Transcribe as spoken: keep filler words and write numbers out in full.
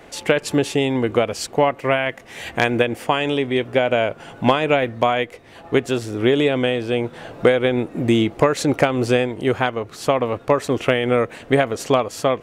stretch machine, we've got a squat rack, and then finally we've got a MyRide bike, which is really amazing, wherein the person comes in, you have a sort of a personal trainer, we have a lot of sort